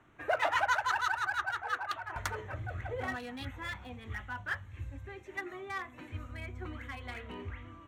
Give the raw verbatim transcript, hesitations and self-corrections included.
La mayonesa en la papa. Estoy, chicas, media, me he hecho mi highlighter.